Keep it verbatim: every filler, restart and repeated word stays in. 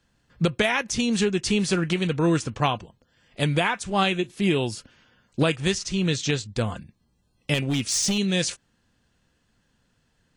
The bad teams are the teams that are giving the Brewers the problem. And that's why it feels like this team is just done. And we've seen this.